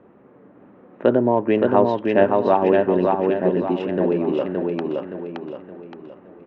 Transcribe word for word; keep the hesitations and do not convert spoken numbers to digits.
Furthermore, greenhouse greenhouse are always willing to treat validation the way you love.